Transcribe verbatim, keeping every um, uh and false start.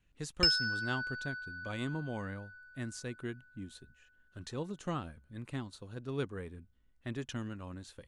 His person was now protected by immemorial and sacred usage, until the tribe and council had deliberated and determined on his fate.